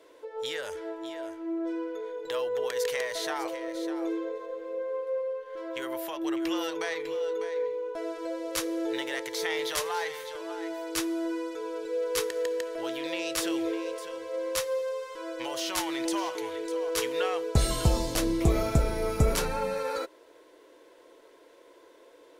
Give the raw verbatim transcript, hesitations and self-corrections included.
Yeah, yeah. Dope boys cash out. You ever fuck with a plug, baby? Nigga that could change your life. Well, you need to. More showing and talking, you know.